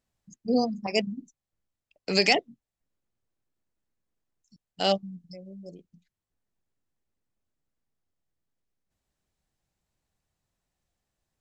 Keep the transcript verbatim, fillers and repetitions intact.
أيوة، الحاجات دي بجد. اه، جميل.